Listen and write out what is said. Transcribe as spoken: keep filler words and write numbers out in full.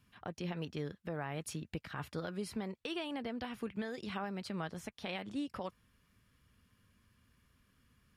Og det har mediet Variety bekræftet. Og hvis man ikke er en af dem, der har fulgt med i How I Met Your Mother, så kan jeg lige kort